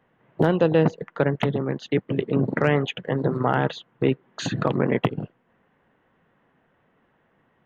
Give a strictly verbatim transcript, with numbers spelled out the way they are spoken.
Nonetheless, it currently remains deeply entrenched in the Myers-Briggs community.